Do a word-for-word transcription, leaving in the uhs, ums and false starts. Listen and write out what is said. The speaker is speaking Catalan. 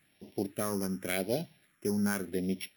El portal d'entrada té un arc de mig